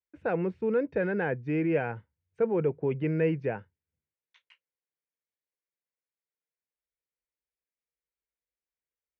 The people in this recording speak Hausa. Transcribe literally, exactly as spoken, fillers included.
Ta samu sunanta na Najeriya saboda kogin Niger.